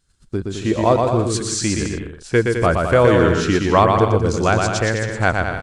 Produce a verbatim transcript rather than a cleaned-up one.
that she ought to have succeeded, since by failure she had robbed him of his last chance of happiness.